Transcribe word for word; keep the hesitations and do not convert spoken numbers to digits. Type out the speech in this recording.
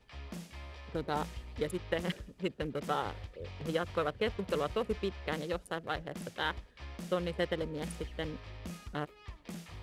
Tota, ja sitten sitten tota, he jatkoivat keskustelua tosi pitkään ja jossain vaiheessa tää Tonni Setelimies sitten, äh